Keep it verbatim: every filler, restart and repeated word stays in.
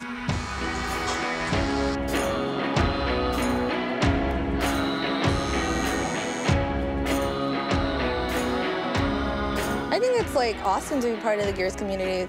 I think it's like awesome to be part of the Gears community.